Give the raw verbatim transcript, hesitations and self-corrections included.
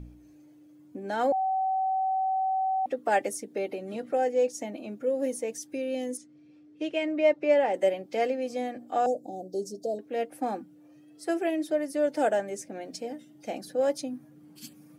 Now to participate in new projects and improve his experience, he can be appear either in television or on digital platform. So friends, what is your thought on this comment here? Thanks for watching.